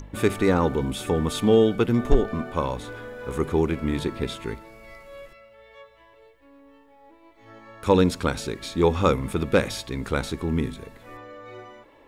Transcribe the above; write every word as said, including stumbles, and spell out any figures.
fifty albums form a small but important part of recorded music history. Collins Classics, your home for the best in classical music.